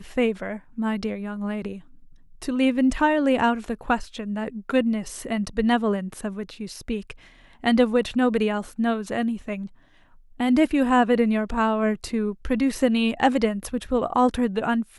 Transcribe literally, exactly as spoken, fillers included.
favor, my dear young lady, to leave entirely out of the question that goodness and benevolence of which you speak, and of which nobody else knows anything, and if you have it in your power to produce any evidence which will alter the unfortunate